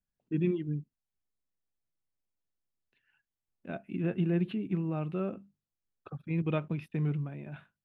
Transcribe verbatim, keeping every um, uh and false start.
Dediğim gibi ya iler- ileriki yıllarda kafeini bırakmak istemiyorum ben ya.